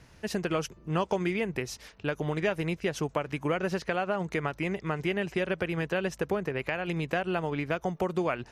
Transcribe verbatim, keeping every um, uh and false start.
Entre los no convivientes, la comunidad inicia su particular desescalada, aunque mantiene, mantiene el cierre perimetral este puente de cara a limitar la movilidad con Portugal.